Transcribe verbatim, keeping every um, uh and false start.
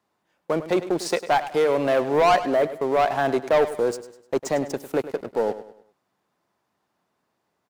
When people sit back here on their right leg for right-handed golfers, they tend to flick at the ball.